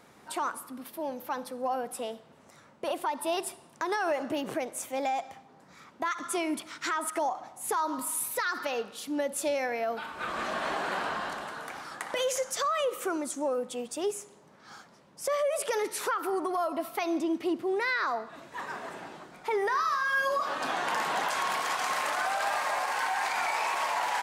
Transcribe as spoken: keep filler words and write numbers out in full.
chance to perform in front of royalty. But if I did, I know it wouldn't be Prince Philip. That dude has got some savage material. But he's retired from his royal duties. So who's going to travel the world offending people now? Hello?